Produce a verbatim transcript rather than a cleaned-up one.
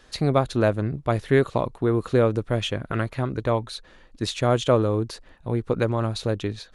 Till about eleven, by three o'clock we were clear of the pressure, and I camped the dogs, discharged our loads, and we put them on our sledges.